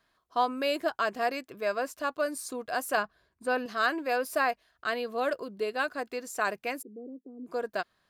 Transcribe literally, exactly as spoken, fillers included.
हो मेघ आधारीत वेवस्थापन सूट आसा जो ल्हान वेवसाय आनी व्हड उद्देगां खातीर सारकेंच बरो काम करता.